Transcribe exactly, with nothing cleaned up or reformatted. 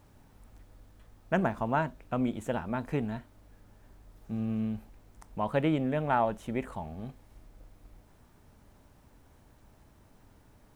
นั่นหมายความว่าเรามีอิสระมากขึ้นนะหมอเคยได้ยินเรื่องราวชีวิตของ